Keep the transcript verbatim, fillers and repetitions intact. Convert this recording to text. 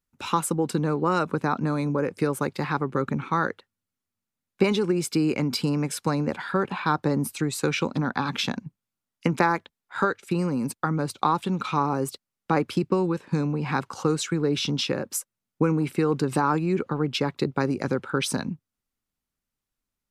possible to know love without knowing what it feels like to have a broken heart. Evangelisti and team explain that hurt happens through social interaction. In fact, hurt feelings are most often caused by people with whom we have close relationships when we feel devalued or rejected by the other person.